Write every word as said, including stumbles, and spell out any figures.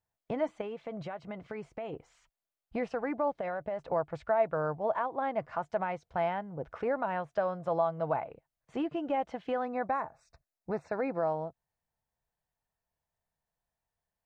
in a safe and judgment-free space. Your Cerebral therapist or prescriber will outline a customized plan with clear milestones along the way, so you can get to feeling your best with Cerebral.